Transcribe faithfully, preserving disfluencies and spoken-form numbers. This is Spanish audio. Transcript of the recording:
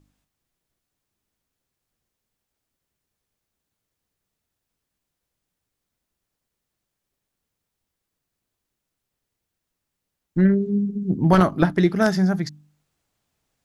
Mm, bueno, las películas de ciencia ficción